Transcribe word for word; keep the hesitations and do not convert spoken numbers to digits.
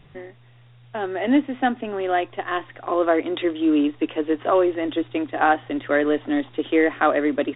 Um, and this is something we like to ask all of our interviewees because it's always interesting to us and to our listeners to hear how everybody